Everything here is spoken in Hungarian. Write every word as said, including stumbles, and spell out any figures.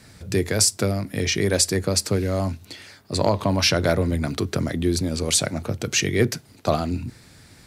Ezt, és érezték azt, hogy a, az alkalmasságáról még nem tudta meggyőzni az országnak a többségét. Talán